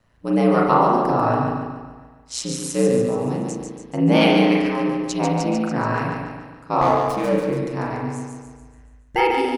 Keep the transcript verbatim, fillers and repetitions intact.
When they were all gone, she stood a moment, and then in a kind of chanting cry, called two or three times, "Becky!"